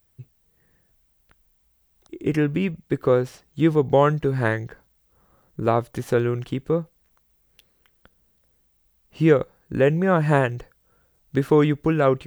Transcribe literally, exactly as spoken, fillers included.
It'll be because you were born to hang, laughed the saloon keeper. Here, lend me your hand before you pull out